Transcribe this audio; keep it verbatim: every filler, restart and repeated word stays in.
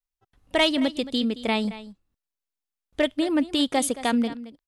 ប្រិយមិត្តជាទីមេត្រីព្រឹកនេះមន្ទីរកសិកម្ម